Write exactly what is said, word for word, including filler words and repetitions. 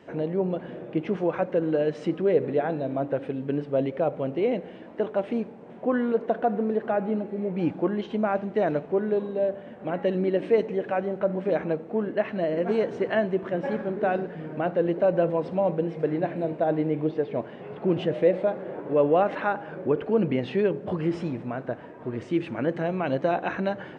احنا اليوم كي تشوفوا حتى السيت ويب اللي عندنا معناتها في بالنسبه لكاب بوان تي ان تلقى فيه كل التقدم اللي قاعدين نقوموا به، كل الاجتماعات نتاعنا، كل معناتها الملفات اللي قاعدين نقدموا فيها احنا كل احنا هذه سي ان دي برينسيپ نتاع معناتها ليتا دافونسمون بالنسبه لنا احنا نتاع لي نيغوسياسيون، تكون شفافه وواضحه وتكون بيان سور بروغريسيف. معناتها بروغريسيف معناتها معناتها احنا